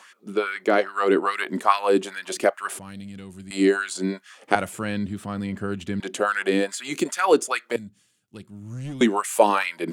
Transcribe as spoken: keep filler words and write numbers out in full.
the guy who wrote it wrote it in college and then just kept refining it over the years and had a friend who finally encouraged him to turn it in. So you can tell it's like been like really refined and